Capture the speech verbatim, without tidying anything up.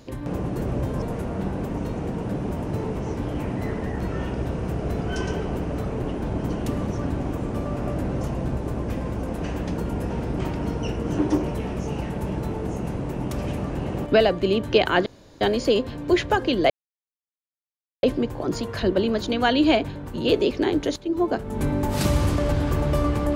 Well अब दिलीप के आ जाने से पुष्पा की लाइफ में कौन सी खलबली मचने वाली है, ये देखना इंटरेस्टिंग होगा।